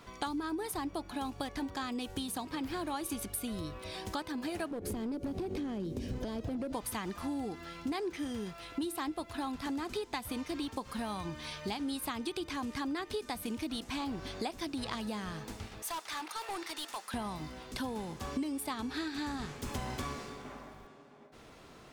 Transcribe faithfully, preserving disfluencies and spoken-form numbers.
ต่อมาเมื่อศาลปกครองเปิดทำการในปี สองพันห้าร้อยสี่สิบสี่ ก็ทำให้ระบบศาลในประเทศไทยกลายเป็นระบบศาลคู่นั่นคือมีศาลปกครองทำหน้าที่ตัดสินคดีปกครองและมีศาลยุติธรรมทำหน้าที่ตัดสินคดีแพ่งและคดีอาญาสอบถามข้อมูลคดีปกครองโทรหนึ่งสามห้าห้า